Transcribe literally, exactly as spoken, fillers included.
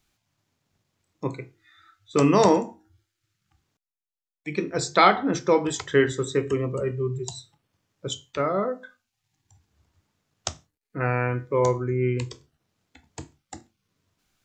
Okay, so now we can start and stop this thread. So say for example I do this start and probably